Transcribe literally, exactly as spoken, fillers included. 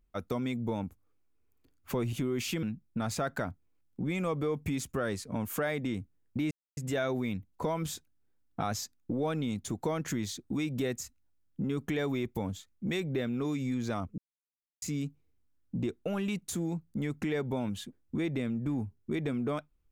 atomic bomb. For Hiroshima and Nagasaki, win Nobel Peace Prize on Friday. This their win comes as warning to countries wey get nuclear weapons, make dem no use am. See, the only two nuclear bombs wey dem do wey dem don